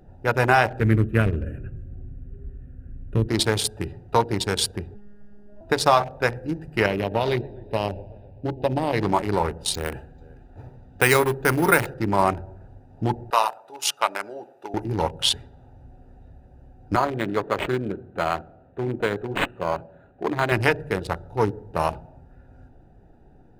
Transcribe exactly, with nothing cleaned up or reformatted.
ja te näette minut jälleen. Totisesti, totisesti, te saatte itkeä ja valittaa, mutta maailma iloitsee. Te joudutte murehtimaan, mutta tuskanne muuttuu iloksi. Nainen, joka synnyttää, tuntee tuskaa, kun hänen hetkensä koittaa.